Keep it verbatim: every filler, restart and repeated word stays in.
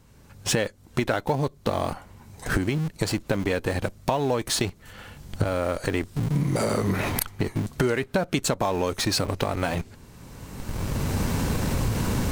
Se pitää kohottaa hyvin ja sitten vielä tehdä palloiksi, öö, eli öö, pyörittää pizzapalloiksi, sanotaan näin.